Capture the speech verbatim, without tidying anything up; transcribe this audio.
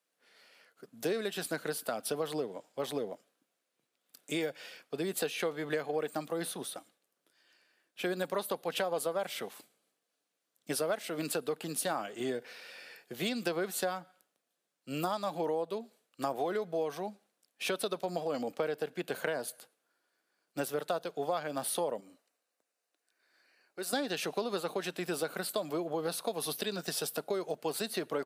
Дивлячись на Христа, це важливо, важливо. І подивіться, що Біблія говорить нам про Ісуса. Що Він не просто почав, а завершив. І завершив Він це до кінця. І Він дивився на нагороду, на волю Божу. Що це допомогло Йому? Перетерпіти хрест, не звертати уваги на сором. Ви знаєте, що коли ви захочете йти за Христом, ви обов'язково зустрінетеся з такою опозицією, про